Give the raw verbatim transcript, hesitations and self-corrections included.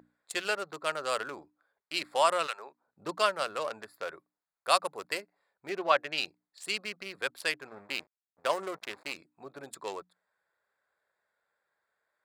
చిల్లర దుకాణదారులు ఈ ఫారాలను దుకాణాల్లో అందిస్తారు, కాకపోతే మీరు వాటిని సిబిపి వెబ్సైటు నుండి డౌన్లోడ్ చేసి ముద్రించుకోవచ్చు.